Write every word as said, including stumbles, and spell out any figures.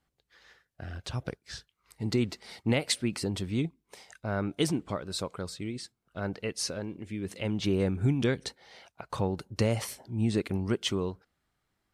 uh, topics. Indeed, next week's interview um, isn't part of the Sockrell series, and it's an interview with M J M Hoendert uh, called Death, Music and Ritual.